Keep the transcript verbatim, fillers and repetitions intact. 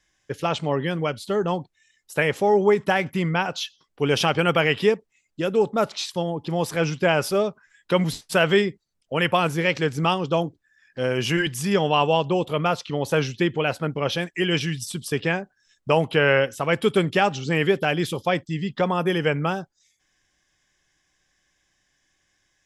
Flash Morgan, Webster. Donc, c'est un four-way tag team match pour le championnat par équipe. Il y a d'autres matchs qui, se font, qui vont se rajouter à ça. Comme vous savez, on n'est pas en direct le dimanche. Donc, euh, jeudi, on va avoir d'autres matchs qui vont s'ajouter pour la semaine prochaine et le jeudi subséquent. Donc, euh, ça va être toute une carte. Je vous invite à aller sur Fight T V, commander l'événement.